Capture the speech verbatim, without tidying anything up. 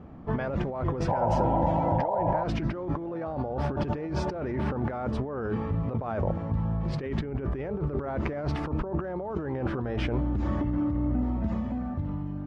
Manitowoc, Wisconsin. Join Pastor Joe Guglielmo for today's study from God's Word, the Bible. Stay tuned at the end of the broadcast for program ordering information.